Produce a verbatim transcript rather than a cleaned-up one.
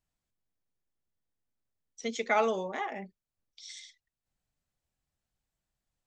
Sentir calor. É.